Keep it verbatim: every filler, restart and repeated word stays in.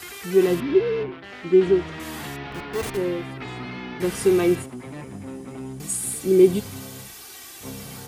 de la vie des autres. Par contre, euh, dans ce mindset, il met du temps.